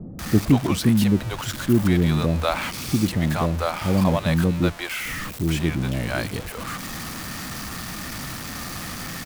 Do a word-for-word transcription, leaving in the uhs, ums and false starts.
dokuz Ekim bin dokuz yüz kırk bir yılında Tibikant'ta Havana yakınında bir şehirde dünyaya geliyor.